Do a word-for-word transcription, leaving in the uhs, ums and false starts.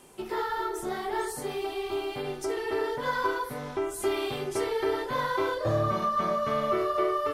Comes, let us sing to the, sing to the Lord.